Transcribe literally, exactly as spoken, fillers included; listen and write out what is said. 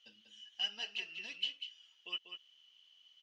Am akken nekk ur